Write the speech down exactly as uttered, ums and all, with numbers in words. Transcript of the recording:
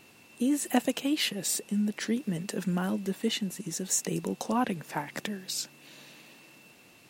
is efficacious in the treatment of mild deficiencies of stable clotting factors.